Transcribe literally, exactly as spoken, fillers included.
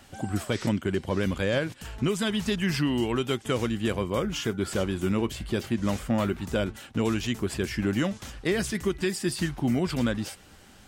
beaucoup plus fréquentes que les problèmes réels. Nos invités du jour, le docteur Olivier Revol, chef de service de neuropsychiatrie de l'enfant à l'hôpital neurologique au C H U de Lyon, et à ses côtés, Cécile Coumeau, journaliste